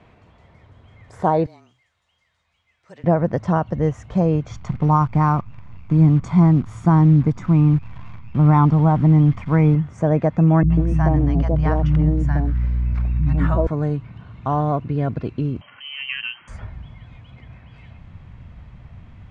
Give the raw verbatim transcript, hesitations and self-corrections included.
siding. Put it over the top of this cage to block out the intense sun between around eleven and three. So they get the morning sun and they get the afternoon sun. And hopefully I'll be able to eat